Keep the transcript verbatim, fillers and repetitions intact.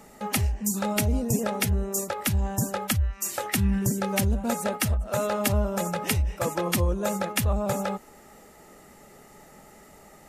भइल अनोखा मिलल बजा कब होला न